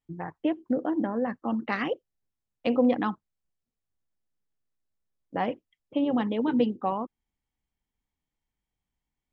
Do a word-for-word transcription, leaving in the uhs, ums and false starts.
và tiếp nữa đó là con cái. Em công nhận không? Đấy. Thế nhưng mà nếu mà mình có